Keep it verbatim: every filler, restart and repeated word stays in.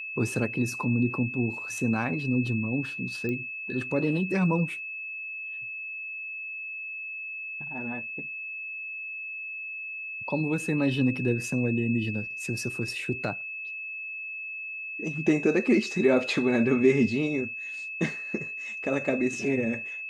Ou será que eles se comunicam por sinais, não de mãos? Não sei. Eles podem nem ter mãos. Caraca. Como você imagina que deve ser um alienígena se você fosse chutar? Tem todo aquele estereótipo, né, do verdinho, aquela cabecinha